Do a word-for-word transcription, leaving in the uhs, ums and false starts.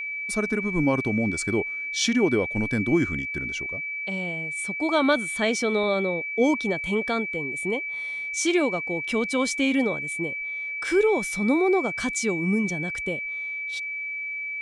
されている部分もあると思うんですけど、資料ではこの点どういうふうに言ってるんでしょうか？えー、そこがまず最初のあの大きな転換点ですね。資料がこう強調しているのはですね、苦労そのものが価値を生むんじゃなくて、